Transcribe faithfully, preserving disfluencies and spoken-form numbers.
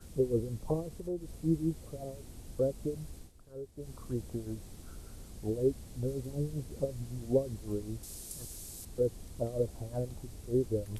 It was impossible to see these proud, freckled, pattering creatures, lake nurslings of luxury, stretched out a hand to save them.